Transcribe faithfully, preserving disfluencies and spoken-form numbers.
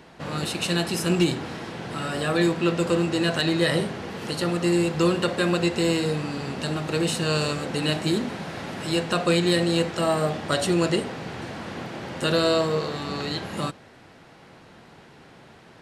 शिक्षणाची संधी यावेळी उपलब्ध करून देण्यात आलेली आहे। त्याच्यामध्ये दोन टप्प्यामध्ये ते त्यांना प्रवेश देण्यात येईल, इयत्ता पहिली आणि इयत्ता पाचवीमध्ये। तर